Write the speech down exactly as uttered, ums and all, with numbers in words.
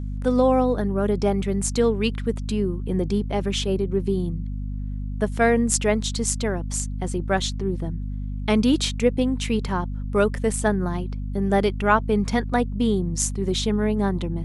The laurel and rhododendron still reeked with dew in the deep ever-shaded ravine. The ferns drenched his stirrups as he brushed through them, and each dripping treetop broke the sunlight and let it drop in tent-like beams through the shimmering undermist.